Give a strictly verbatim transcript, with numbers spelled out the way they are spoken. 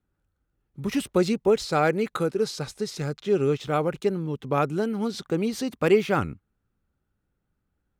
بہٕ چھس پٔزۍ پٲٹھۍ سارنٕے خٲطرٕ سستہٕ صحت چہ رٲچھ راوٹھ کین متبادلن ہنٛز کٔمی سۭتۍ پریشان۔